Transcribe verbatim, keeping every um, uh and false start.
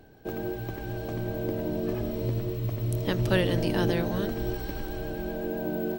And put it in the other one.